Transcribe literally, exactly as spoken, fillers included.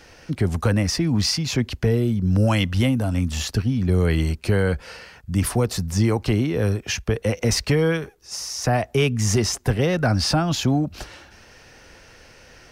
que vous connaissez aussi ceux qui payent moins bien dans l'industrie, là, et que des fois, tu te dis, OK, euh, je peux, est-ce que ça existerait dans le sens où